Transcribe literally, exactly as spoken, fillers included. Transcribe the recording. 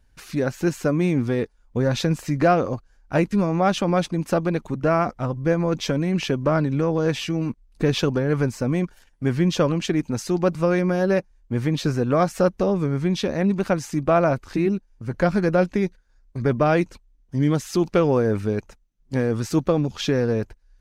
יעשה סמים ו... או יעשן סיגר, או... הייתי ממש ממש נמצא בנקודה הרבה מאוד שנים שבה אני לא רואה שום קשר ביני לבין סמים, מבין שההורים שלי התנסו בדברים האלה, מבין שזה לא עשה טוב, ומבין שאין לי בכלל סיבה להתחיל, וככה גדלתי בבית עם אמא סופר אוהבת, וסופר מוכשרת,